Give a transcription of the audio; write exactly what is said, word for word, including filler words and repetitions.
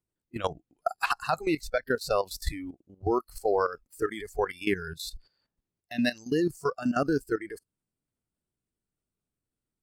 you know, how can we expect ourselves to work for thirty to forty years and then live for another thirty to